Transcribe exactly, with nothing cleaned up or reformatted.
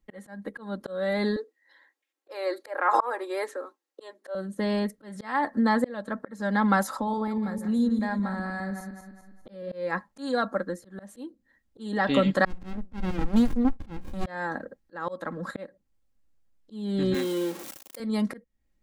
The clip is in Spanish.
interesante como todo el, el terror y eso. Y entonces, pues ya nace la otra persona más joven, más linda, más eh, activa, por decirlo así, y la Sí. contraria lo mismo que hacía la otra mujer. Ujú. Y tenían que